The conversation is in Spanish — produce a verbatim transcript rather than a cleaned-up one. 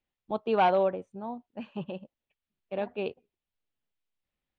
motivadores, ¿no? Creo que